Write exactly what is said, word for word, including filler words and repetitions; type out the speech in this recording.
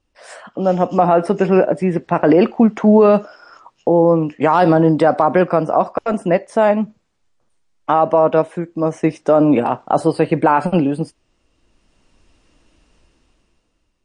Und dann hat man halt so ein bisschen diese Parallelkultur. Und ja, ich meine, in der Bubble kann es auch ganz nett sein. Aber da fühlt man sich dann, ja, also solche Blasen lösen